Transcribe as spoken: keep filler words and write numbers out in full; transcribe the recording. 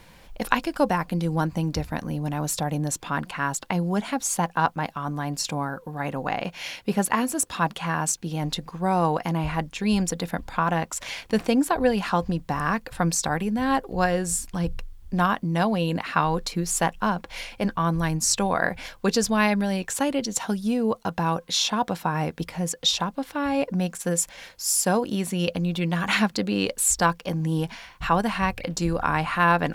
If I could go back and do one thing differently when I was starting this podcast, I would have set up my online store right away. Because as this podcast began to grow and I had dreams of different products, the things that really held me back from starting that was like not knowing how to set up an online store, which is why I'm really excited to tell you about Shopify, because Shopify makes this so easy and you do not have to be stuck in the how the heck do I have an